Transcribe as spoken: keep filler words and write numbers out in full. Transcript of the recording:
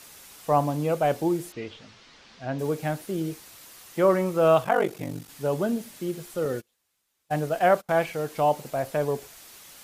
from a nearby buoy station. And we can see during the hurricane, the wind speed surged and the air pressure dropped by several